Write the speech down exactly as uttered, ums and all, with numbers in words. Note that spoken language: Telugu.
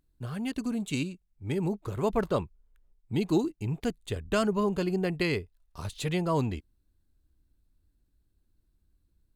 నాణ్యత గురించి మేము గర్వపడతాం, మీకు ఇంత చెడ్డ అనుభవం కలిగిందంటే ఆశ్చర్యంగా ఉంది.